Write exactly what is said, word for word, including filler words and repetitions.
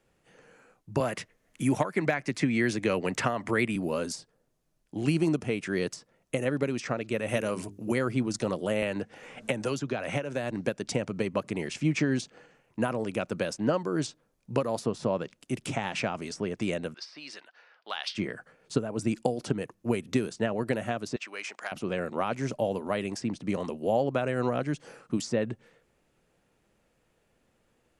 But you hearken back to two years ago when Tom Brady was leaving the Patriots and everybody was trying to get ahead of where he was going to land. And those who got ahead of that and bet the Tampa Bay Buccaneers futures not only got the best numbers, but also saw that it cash, obviously, at the end of the season last year. So that was the ultimate way to do this. Now we're going to have a situation perhaps with Aaron Rodgers. All the writing seems to be on the wall about Aaron Rodgers, who said